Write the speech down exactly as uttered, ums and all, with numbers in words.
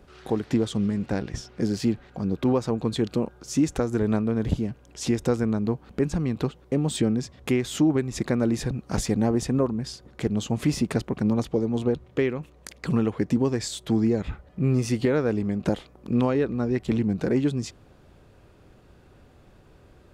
colectivas son mentales. Es decir, cuando tú vas a un concierto, sí estás drenando energía, sí estás drenando pensamientos, emociones que suben y se canalizan hacia naves enormes, que no son físicas porque no las podemos ver, pero con el objetivo de estudiar, ni siquiera de alimentar. No hay nadie que alimentar. Ellos ni siquiera